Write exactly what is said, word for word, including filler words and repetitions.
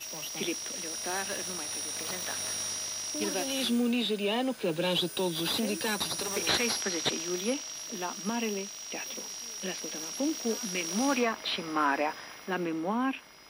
Filipe Leotar no meio da reprezentante. O organismo nigeriano, que abrange todos os sindicatos de trabalhadores. шестнадцатого июля la Marele Teatro. Răscultăm acum cu Memoria și Marea, la memoire